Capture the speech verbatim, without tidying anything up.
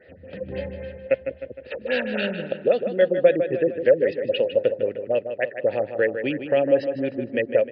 Welcome everybody to this very special episode of Extra Hot Break. We promised you we'd make up